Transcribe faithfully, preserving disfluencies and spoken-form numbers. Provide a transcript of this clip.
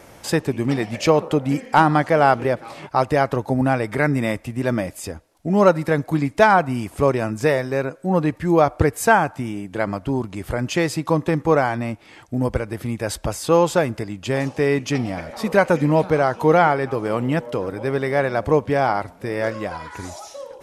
sette duemiladiciotto di Ama Calabria al Teatro Comunale Grandinetti di Lamezia. Un'ora di tranquillità di Florian Zeller, uno dei più apprezzati drammaturghi francesi contemporanei, un'opera definita spassosa, intelligente e geniale. Si tratta di un'opera corale dove ogni attore deve legare la propria arte agli altri.